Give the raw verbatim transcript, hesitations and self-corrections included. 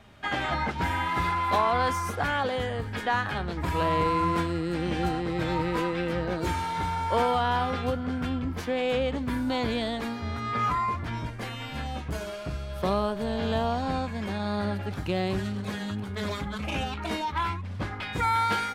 for a solid diamond claim. Oh, I wouldn't trade a million for the loving of the game.